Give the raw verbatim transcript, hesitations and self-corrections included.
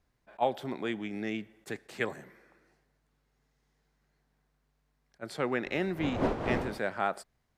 ultimately we need to kill him. And so when envy enters our hearts,